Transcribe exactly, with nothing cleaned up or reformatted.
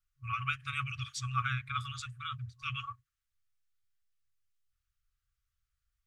والعربيه التانيه برضه حصل لها حاجه كده، خلاص الفرقه بتطلع بره.